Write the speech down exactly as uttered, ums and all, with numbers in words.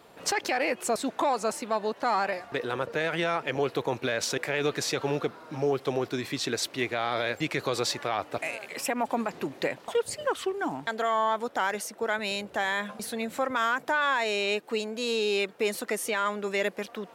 C'è chiarezza su cosa si va a votare? Beh, la materia è molto complessa e credo che sia comunque molto molto difficile spiegare di che cosa si tratta. Eh, siamo combattute. Sul sì o sul no? Andrò a votare sicuramente, mi sono informata e quindi penso che sia un dovere per tutti.